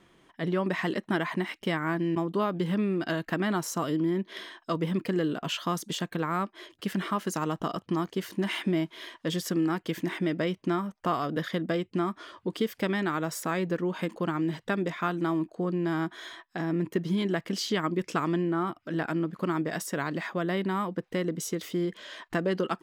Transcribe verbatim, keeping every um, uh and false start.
اليوم بحلقتنا رح نحكي عن موضوع بهم كمان الصائمين أو بهم كل الأشخاص بشكل عام، كيف نحافظ على طاقتنا، كيف نحمي جسمنا، كيف نحمي بيتنا، طاقة داخل بيتنا، وكيف كمان على الصعيد الروحي نكون عم نهتم بحالنا ونكون منتبهين لكل شيء عم بيطلع منا، لأنه بيكون عم بيأثر على اللي حوالينا، وبالتالي بيصير في تبادل